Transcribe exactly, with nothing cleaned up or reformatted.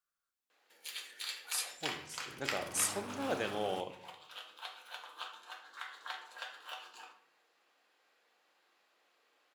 そうなんですね。なんかその中でも